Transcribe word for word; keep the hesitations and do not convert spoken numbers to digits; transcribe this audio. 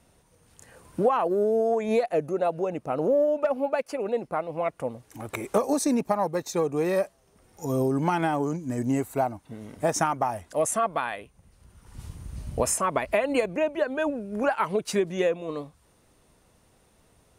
wa wo ye adu na bo nipa no wo be ho be kire wo nipa no ho ato no okay o si nipa no be kire do ye olumana na ni efla no e san bai o san bai o san bai en de bre bia mewura aho kire bia mu no